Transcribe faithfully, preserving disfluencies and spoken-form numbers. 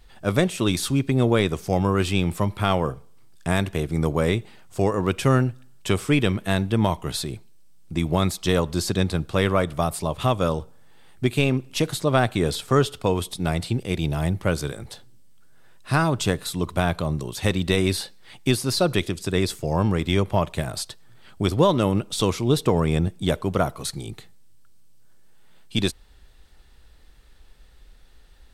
eventually sweeping away the former regime from power and paving the way for a return to freedom and democracy. The once jailed dissident and playwright Václav Havel became Czechoslovakia's first post nineteen eighty-nine president. How Czechs look back on those heady days is the subject of today's Forum Radio podcast, with well-known social historian Jakub Rákosník. He dis-